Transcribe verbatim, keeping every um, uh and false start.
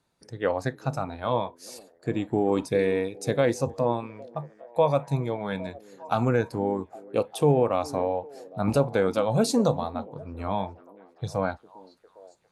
되게 어색하잖아요. 그리고 이제 제가 있었던 학과 같은 경우에는 아무래도 여초라서 남자보다 여자가 훨씬 더 많았거든요. 그래서 약